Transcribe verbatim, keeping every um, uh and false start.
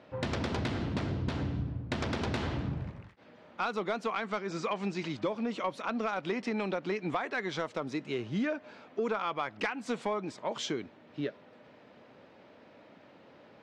Also ganz so einfach ist es offensichtlich doch nicht. Ob es andere Athletinnen und Athleten weitergeschafft haben, seht ihr hier. Oder aber ganze Folgen, ist auch schön, hier.